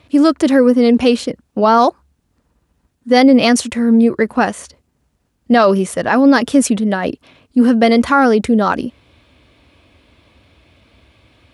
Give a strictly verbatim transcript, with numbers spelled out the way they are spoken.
He looked at her with an impatient, "Well?" Then, in answer to her mute request, "No," he said, "I will not kiss you tonight. You have been entirely too naughty."